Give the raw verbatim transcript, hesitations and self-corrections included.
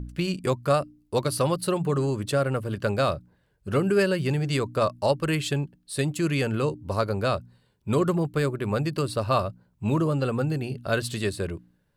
P యొక్క ఒక సంవత్సరం పొడవు విచారణ ఫలితంగా, రెండువేల ఎనిమిది యొక్క ఆపరేషన్ సెంచూరియన్లో భాగంగా నూట ముప్పై ఒకటి మందితో సహా మూడు వందల మందిని అరెస్టు చేశారు.